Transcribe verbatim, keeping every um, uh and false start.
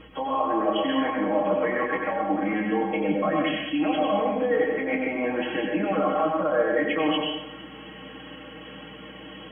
todas las regulaciones que los atropelos que están ocurriendo en el país. Y no solamente en, en el sentido de la falta de derechos